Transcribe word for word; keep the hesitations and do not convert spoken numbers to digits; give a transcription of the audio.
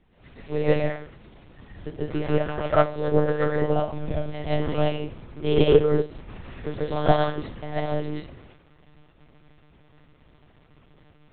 where the and my neighbors respond as